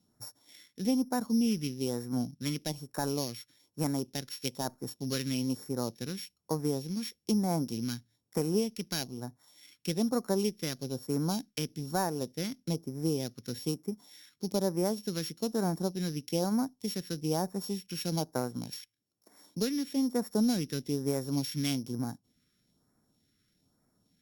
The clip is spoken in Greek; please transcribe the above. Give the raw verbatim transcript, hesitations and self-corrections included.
Δεν υπάρχουν είδη βιασμού, δεν υπάρχει καλός για να υπάρξει και κάποιος που μπορεί να είναι χειρότερος. Ο βιασμός είναι έγκλημα, τελεία και παύλα. Και δεν προκαλείται από το θύμα, επιβάλλεται με τη βία από το θήτη που παραβιάζει το βασικότερο ανθρώπινο δικαίωμα της αυτοδιάθεσης του σώματός μας. Μπορεί να φαίνεται αυτονόητο ότι ο βιασμός είναι έγκλημα.